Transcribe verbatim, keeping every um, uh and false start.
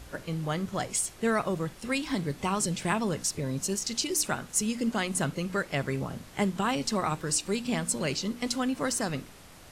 in one place. There are over three hundred thousand travel experiences to choose from, so you can find something for everyone. And Viator offers free cancellation and twenty-four seven